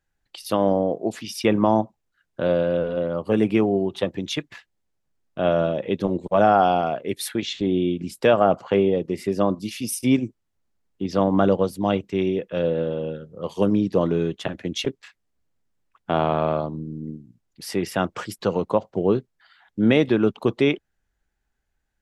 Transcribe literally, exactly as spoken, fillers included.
qui sont officiellement euh, relégués au Championship. Euh, et donc voilà, Ipswich et Leicester, après des saisons difficiles, ils ont malheureusement été euh, remis dans le Championship. Euh, c'est, c'est un triste record pour eux. Mais de l'autre côté,